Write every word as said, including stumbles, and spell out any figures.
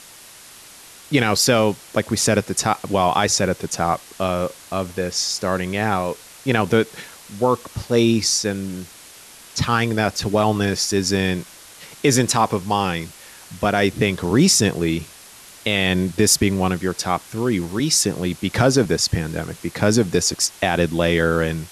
you know, so like we said at the top, well, I said at the top uh, of this starting out, you know, the workplace and tying that to wellness isn't isn't top of mind. But I think recently, and this being one of your top three recently, because of this pandemic, because of this added layer and